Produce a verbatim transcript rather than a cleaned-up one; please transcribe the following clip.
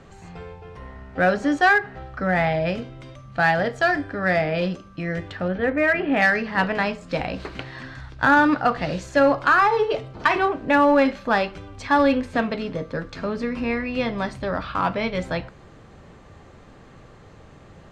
Roses are gray. Violets are gray. Your toes are very hairy. Have a nice day. Um, okay, so I I don't know if like telling somebody that their toes are hairy unless they're a hobbit is like